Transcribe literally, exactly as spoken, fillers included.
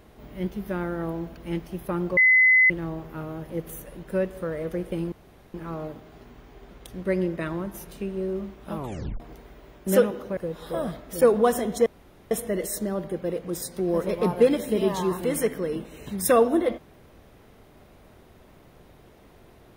antiviral, antifungal. You know, uh, it's good for everything, uh, bringing balance to you. Oh. So, good for, huh. yeah. so it wasn't just that it smelled good, but it was for, it, it benefited of, yeah. you physically. Mm-hmm. So I wanted